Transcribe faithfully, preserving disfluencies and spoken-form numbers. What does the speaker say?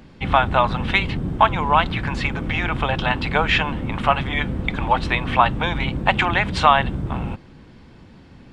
five thousand feet. On your right you can see the beautiful Atlantic Ocean. In front of you you can watch the in-flight movie. At your left side,